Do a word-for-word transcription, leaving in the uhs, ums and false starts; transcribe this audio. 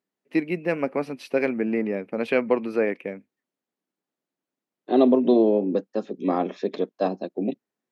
كتير جدًا إنك مثلًا تشتغل بالليل يعني، فأنا شايف برضه زيّك يعني. أنا برضه باتّفق مع الفكرة بتاعتك وم